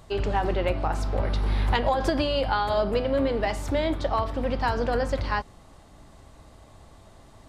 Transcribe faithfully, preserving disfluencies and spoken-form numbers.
to have a direct passport. And also the uh, minimum investment of two hundred fifty thousand dollars it has